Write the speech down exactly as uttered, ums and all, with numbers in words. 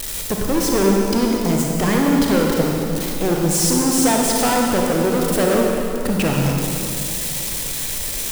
The policeman did as Diamond told him, and was soon satisfied that the little fellow could drive.